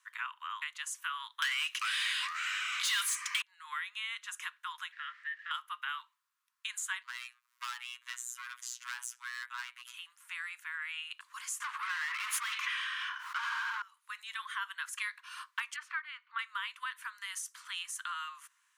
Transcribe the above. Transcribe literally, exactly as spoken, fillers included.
work out well. I just felt like just ignoring it just kept building up and up about inside my body, this sort of stress where I became very, very, what is the word? It's like, uh, when you don't have enough scare. I just started, my mind went from this place of